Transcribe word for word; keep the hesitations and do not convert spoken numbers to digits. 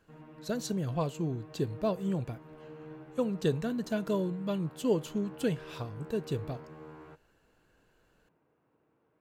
三十秒话术简报应用版，用简单的架构帮你做出最好的简报。